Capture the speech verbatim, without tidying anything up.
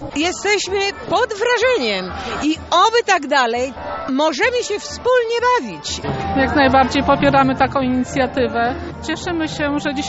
Jesteśmy pod wrażeniem i oby tak dalej. Możemy się wspólnie bawić. Jak najbardziej popieramy taką inicjatywę. Cieszymy się, że dzisiaj